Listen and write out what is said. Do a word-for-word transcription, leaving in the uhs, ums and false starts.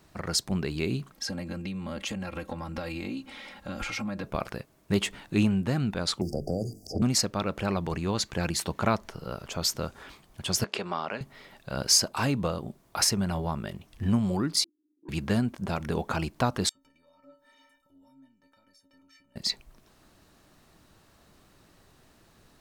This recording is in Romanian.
răspunde ei, să ne gândim ce ne-ar recomanda ei și așa mai departe. Deci îi îndemn pe ascultători să nu ni se pară prea laborios, prea aristocrat această, această chemare, să aibă asemenea oameni, nu mulți, evident, dar de o calitate superioară, oameni de care să te rușinezi.